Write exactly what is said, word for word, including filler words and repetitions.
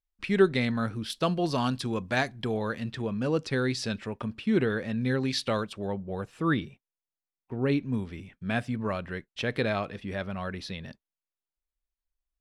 computer gamer who stumbles onto a back door into a military central computer and nearly starts World War Three. Great movie. Matthew Broderick. Check it out if you haven't already seen it.